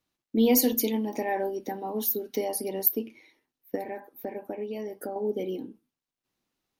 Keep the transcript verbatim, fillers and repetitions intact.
Mila zortziehun eta laurogeita hamabost urteaz geroztik ferrokarrila daukagu derion.